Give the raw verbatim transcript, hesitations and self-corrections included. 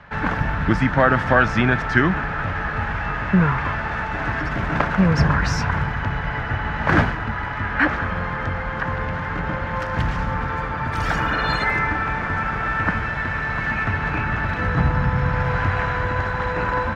Was he part of Far Zenith too? No. He was worse.